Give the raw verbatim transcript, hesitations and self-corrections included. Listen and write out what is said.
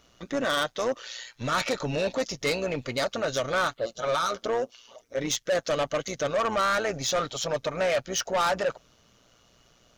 campionato, ma che comunque ti tengono impegnato una giornata. E tra l'altro, rispetto a una partita normale, di solito sono tornei a più squadre,